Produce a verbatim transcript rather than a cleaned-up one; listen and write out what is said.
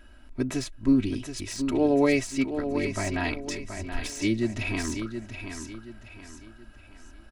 With this booty, he stole away secretly by night and proceeded to Hamburg.